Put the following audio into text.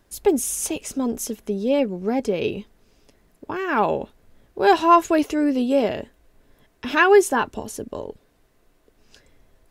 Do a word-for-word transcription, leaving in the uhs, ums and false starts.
It's been six months of the year already. Wow. We're halfway through the year. How is that possible?